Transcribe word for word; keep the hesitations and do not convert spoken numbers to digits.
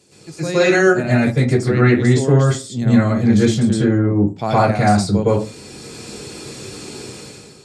Slater, and I think it's a great resource, you know, in addition to podcasts and book